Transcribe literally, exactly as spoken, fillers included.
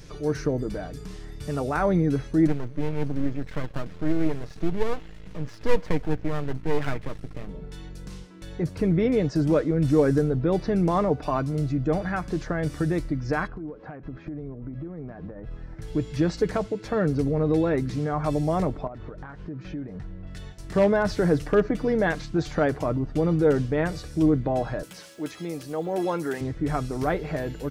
or shoulder bag, and allowing you the freedom of being able to use your tripod freely in the studio and still take with you on the day hike up the canyon. If convenience is what you enjoy, then the built-in monopod means you don't have to try and predict exactly what type of shooting you'll be doing that day. With just a couple turns of one of the legs, you now have a monopod for active shooting. ProMaster has perfectly matched this tripod with one of their advanced fluid ball heads, which means no more wondering if you have the right head or